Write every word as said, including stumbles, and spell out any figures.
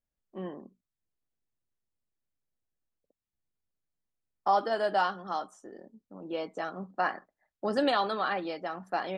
嗯，哦，对对对啊，很好吃，什么椰浆饭，我是没有那么爱椰浆饭，因